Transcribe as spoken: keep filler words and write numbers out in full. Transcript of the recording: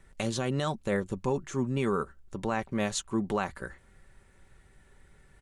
As I knelt there, the boat drew nearer, the black mass grew blacker.